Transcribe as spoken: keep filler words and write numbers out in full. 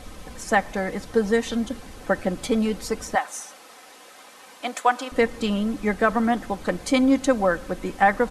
sector is positioned for continued success. In twenty fifteen, your government will continue to work with the agriculture